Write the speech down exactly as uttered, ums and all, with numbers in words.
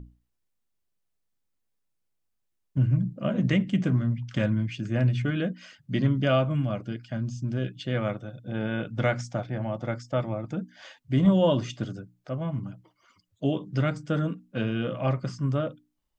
Hı hı. Hani denk getirmemiş, gelmemişiz. Yani şöyle benim bir abim vardı. Kendisinde şey vardı. E, Dragstar, Yamaha Dragstar vardı. Beni o alıştırdı. Tamam mı? O Dragstar'ın e, arkasında